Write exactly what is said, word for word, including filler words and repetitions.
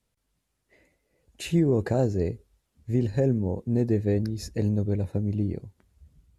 Ĉiuokaze Vilhelmo ne devenis el nobela familio.